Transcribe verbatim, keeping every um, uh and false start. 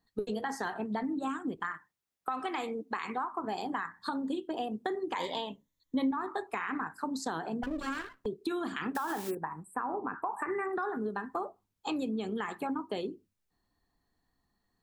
vì người ta sợ em đánh giá người ta. Còn cái này bạn đó có vẻ là thân thiết với em, tin cậy em, nên nói tất cả mà không sợ em đánh giá, thì chưa hẳn đó là người bạn xấu, mà có khả năng đó là người bạn tốt. Em nhìn nhận lại cho nó kỹ.